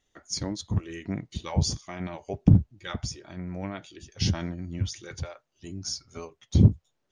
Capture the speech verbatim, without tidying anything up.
Redaktionskollegen Klaus-Rainer Rupp gab sie einen monatlich erscheinenden Newsletter "Links wirkt".